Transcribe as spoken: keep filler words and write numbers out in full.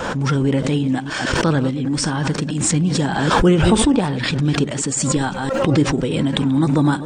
مجاورتين طلبا للمساعدة الإنسانية وللحصول على الخدمات الأساسية. تضيف بيانات المنظمة